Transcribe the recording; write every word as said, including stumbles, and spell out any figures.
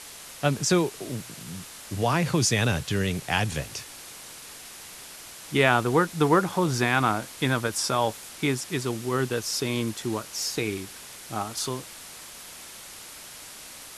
Um, so why Hosanna during Advent? Yeah, the word the word Hosanna in of itself is is a word that's saying to what? Save. Uh, so